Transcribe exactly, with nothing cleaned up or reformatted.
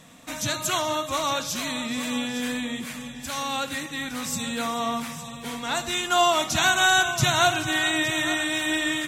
که تو باشی تا دیدی رو سیام اومدی نوکرم کردی